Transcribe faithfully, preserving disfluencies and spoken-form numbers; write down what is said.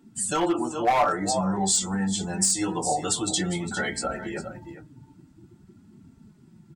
filled it with water using a little syringe, and then sealed the hole. This was Jimmy and Craig's idea.